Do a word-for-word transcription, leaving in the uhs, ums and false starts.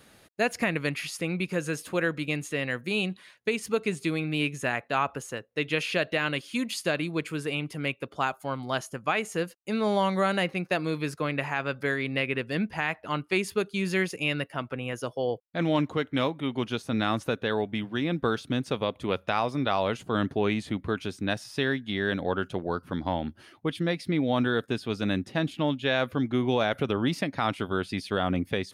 That's kind of interesting because as Twitter begins to intervene, Facebook is doing the exact opposite. They just shut down a huge study which was aimed to make the platform less divisive. In the long run, I think that move is going to have a very negative impact on Facebook users and the company as a whole. And one quick note, Google just announced that there will be reimbursements of up to one thousand dollars for employees who purchase necessary gear in order to work from home, which makes me wonder if this was an intentional jab from Google after the recent controversy surrounding Facebook.